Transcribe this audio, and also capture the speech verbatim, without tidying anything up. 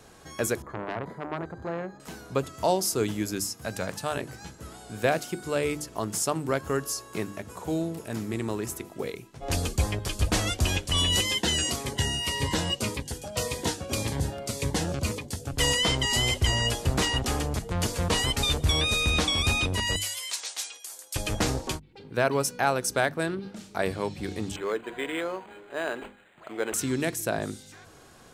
as a chromatic harmonica player, but also uses a diatonic that he played on some records in a cool and minimalistic way. That was Alex Backlund. I hope you enjoyed the video, and I'm gonna see you next time.